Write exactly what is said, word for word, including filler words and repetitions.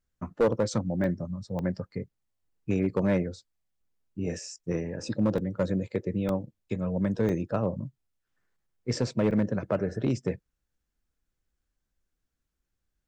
transporta esos momentos, ¿no? Esos momentos que, que viví con ellos. Y este, así como también canciones que he tenido que en algún momento he dedicado, ¿no? Esas mayormente las partes tristes.